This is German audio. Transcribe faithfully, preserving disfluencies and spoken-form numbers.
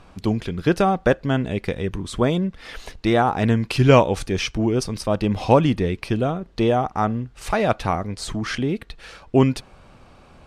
dunklen Ritter, Batman aka Bruce Wayne, der einem Killer auf der Spur ist, und zwar dem Holiday Killer, der an Feiertagen zuschlägt und